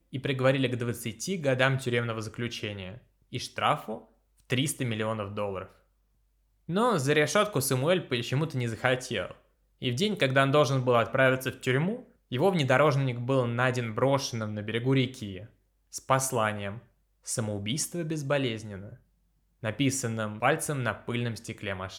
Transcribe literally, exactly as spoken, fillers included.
и приговорили к двадцати годам тюремного заключения и штрафу в триста миллионов долларов. Но за решетку Самуэль почему-то не захотел, и в день, когда он должен был отправиться в тюрьму, его внедорожник был найден брошенным на берегу реки с посланием «Самоубийство безболезненно», написанным пальцем на пыльном стекле машины.